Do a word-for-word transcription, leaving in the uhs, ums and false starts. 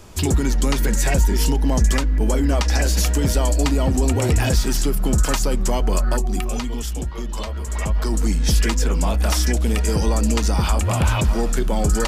Smoking this blunt's fantastic. Smoking my blunt, but why you not passing? Sprays out only on rolling white ashes. Swift gon' punch like grabber, uplift. Only gon' smoke good grabber. Good weed, straight to the mouth. I smoking it ill, all I know is I hop out. Wallpaper on roll.